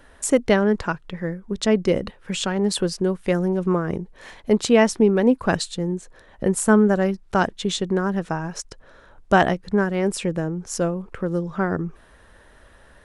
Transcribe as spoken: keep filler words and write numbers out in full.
sit down and talk to her, which I did, for shyness was no failing of mine, and she asked me many questions, and some that I thought she should not have asked, but I could not answer them, so 'twere little harm.